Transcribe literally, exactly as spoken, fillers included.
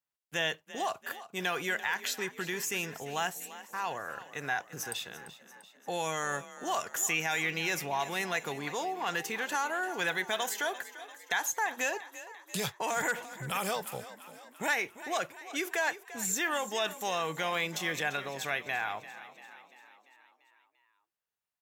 that, look, you know, you're actually producing less power in that position. Or, look, see how your knee is wobbling like a weeble on a teeter-totter with every pedal stroke? That's not good. Yeah, or not helpful. Right. Look, you've got zero blood flow going to your genitals right now.